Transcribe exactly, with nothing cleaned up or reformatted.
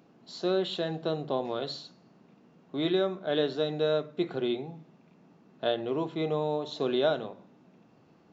Sir Shenton Thomas, William Alexander Pickering, and Rufino Soliano.